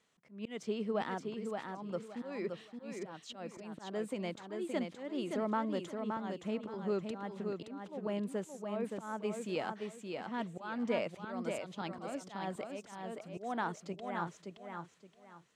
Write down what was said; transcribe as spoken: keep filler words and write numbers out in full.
community who are at risk from the flu. New stats show Queenslanders in their twenties and thirties are among the among the people who have died from influenza so far this year. This year had one death here on the Sunshine Coast, as experts warn us to get out.